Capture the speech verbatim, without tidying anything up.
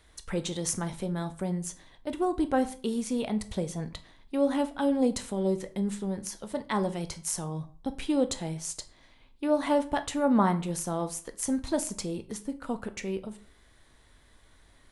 To prejudice my female friends, it will be both easy and pleasant. You will have only to follow the influence of an elevated soul, a pure taste. You will have but to remind yourselves that simplicity is the coquetry of